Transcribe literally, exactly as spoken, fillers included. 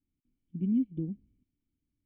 гнездо